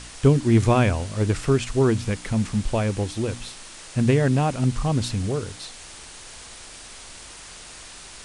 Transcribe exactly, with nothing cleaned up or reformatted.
"Don't revile" are the first words that come from Pliable's lips, and they are not unpromising words.